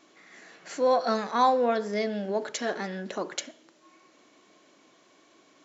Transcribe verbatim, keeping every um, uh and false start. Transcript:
For an hour they walked and talked.